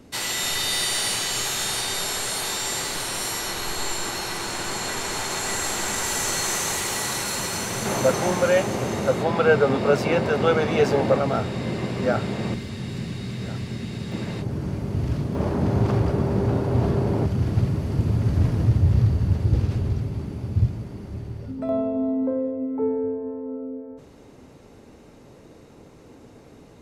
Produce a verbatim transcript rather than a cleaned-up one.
La cumbre, la cumbre de los presidentes, nueve días en Panamá. Ya.